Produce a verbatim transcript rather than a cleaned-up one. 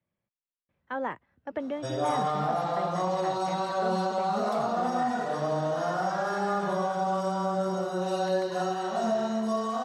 เอาล่ะมาเป็นเรื่องที่แม่ของฉันตัดสินใจตัดขาดกันแล้วลงแสดงให้ฉันเมื่อวาน